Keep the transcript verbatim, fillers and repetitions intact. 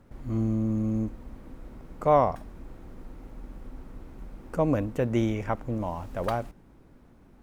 อืมก็ก็เหมือนจะดีครับคุณหมอแต่ว่า